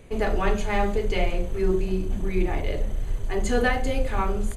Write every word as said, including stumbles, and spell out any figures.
that one triumphant day we will be reunited. Until that day comes,